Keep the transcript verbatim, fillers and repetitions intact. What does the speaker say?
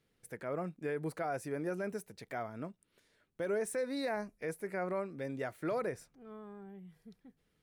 Este cabrón. Buscaba, si vendías lentes, te checaba, ¿no? Pero ese día, este cabrón vendía flores. Ay.